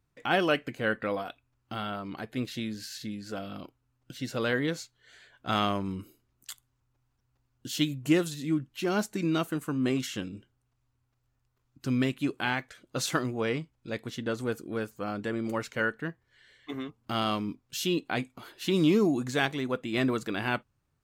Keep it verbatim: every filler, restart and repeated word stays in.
I like the character a lot. Um, I think she's she's uh, she's hilarious. Um, she gives you just enough information to make you act a certain way, like what she does with with uh, Demi Moore's character. Mm-hmm. Um, she I she knew exactly what the end was going to happen.